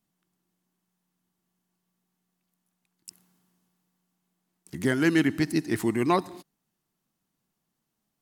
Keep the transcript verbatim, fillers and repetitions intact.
Again, let me repeat it. If we do not